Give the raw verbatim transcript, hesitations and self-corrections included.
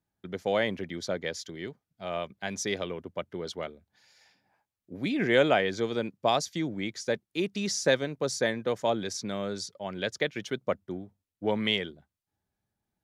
before I introduce our guest to you, uh, and say hello to Pattu as well. We realized over the past few weeks that eighty-seven percent of our listeners on Let's Get Rich with Pattu were male.